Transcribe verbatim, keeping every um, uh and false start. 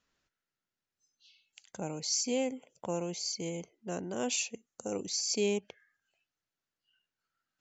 карусель карусель на нашей карусель